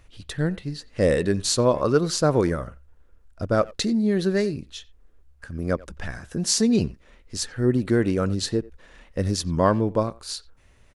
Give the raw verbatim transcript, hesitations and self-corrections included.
He turned his head and saw a little Savoyard, about ten years of age, coming up the path and singing, his hurdy-gurdy on his hip and his marmot box.